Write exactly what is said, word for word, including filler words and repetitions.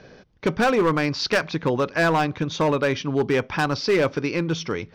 Capelli remains sceptical that airline consolidation will be a panacea for the industry,